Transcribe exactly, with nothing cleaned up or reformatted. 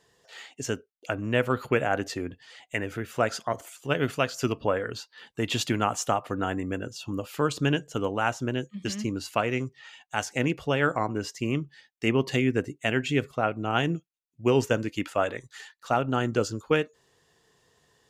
It's a, a never quit attitude, and it reflects it reflects to the players. They just do not stop for ninety minutes. From the first minute to the last minute, mm-hmm. this team is fighting. Ask any player on this team. They will tell you that the energy of Cloud nine wills them to keep fighting. Cloud nine doesn't quit.